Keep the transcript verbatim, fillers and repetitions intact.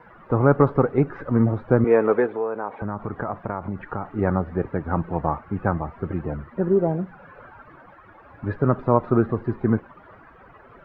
Tohle je Prostor X a mým hostem je nově zvolená senátorka a právnička Jana Zwiertek-Hamplová. Vítám vás, dobrý den. Dobrý den. Vy jste napsala v souvislosti s těmi